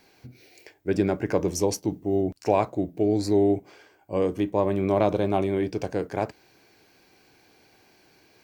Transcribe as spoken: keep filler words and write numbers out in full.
vedie napríklad k vzostupu tlaku, pulzu, k vyplávaniu noradrenalínu. Je to taká krátka